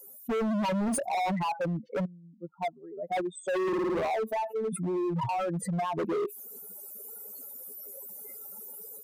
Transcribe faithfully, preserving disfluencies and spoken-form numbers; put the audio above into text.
seeing homeless all happen in recovery. Like, I was so realized that it was really hard to navigate.